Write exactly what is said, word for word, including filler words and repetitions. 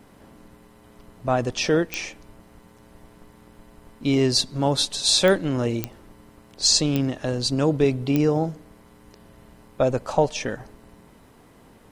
by the church is most certainly seen as no big deal by the culture.